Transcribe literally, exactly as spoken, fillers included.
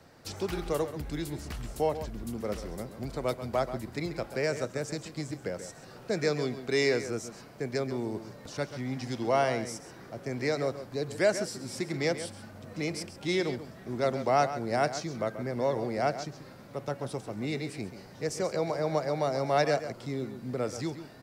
De todo o litoral com turismo forte no Brasil, né? Vamos trabalhar com barco de trinta pés até cento e quinze pés, atendendo empresas, atendendo charters individuais, atendendo a diversos segmentos de clientes que queiram alugar um barco, um iate, um barco menor ou um iate, para estar com a sua família, enfim. Essa é uma, é uma, é uma, é uma área que no Brasil